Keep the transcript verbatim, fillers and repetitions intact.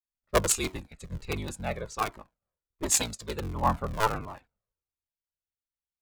Trouble sleeping, it's a continuous negative cycle. This seems to be the norm for modern life.